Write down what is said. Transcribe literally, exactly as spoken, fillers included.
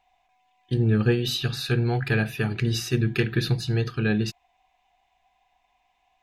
Ils ne réussirent seulement qu'à la faire glisser de quelques centimètres la lessive.